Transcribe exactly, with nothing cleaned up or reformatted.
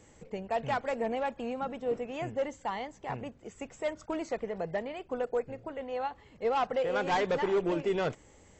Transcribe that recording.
Thing, કારણ કે આપણે ઘણી વાર ટીવીમાં બી જોયું છે કે યસ ધેર ઇઝ સાયન્સ કે આપણી સિક્સ સેન્સ ખુલી શકે છે, બધાની નહીં ખુલે, કોઈકની ખુલે ને એવા એવા આપણે ગાય બકરીઓ બોલતી નથી.